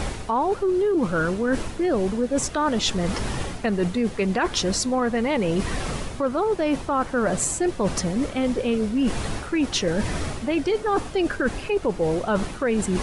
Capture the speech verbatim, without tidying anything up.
All who knew her were filled with astonishment, and the Duke and Duchess more than any, for though they thought her a simpleton and a weak creature, they did not think her capable of crazy